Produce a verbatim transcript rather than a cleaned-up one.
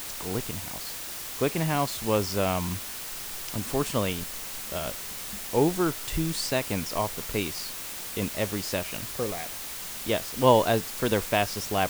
Glickenhaus. Glickenhaus was, um, unfortunately, uh, over two seconds off the pace in every session. Per lap. Yes. Well, as for their fastest lap